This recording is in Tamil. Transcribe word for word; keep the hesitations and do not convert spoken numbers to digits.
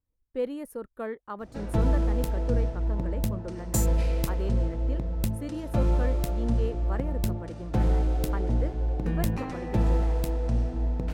பெரிய சொற்கள் அவற்றின் சொந்த தனி கட்டுரை பக்கங்களைக் கொண்டுள்ளன, அதே நேரத்தில் சிறிய சொற்கள் இங்கே வரையறுக்கப்படுகின்றன அல்லது விவரிக்கப்படுகின்றன.